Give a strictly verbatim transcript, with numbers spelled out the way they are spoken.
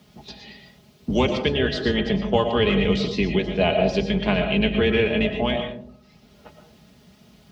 What's been your experience incorporating the O C T with that? Has it been kind of integrated at any point?